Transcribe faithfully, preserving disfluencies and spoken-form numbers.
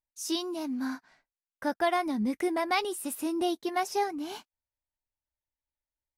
新年も心の向くままに進んでいきましょうね。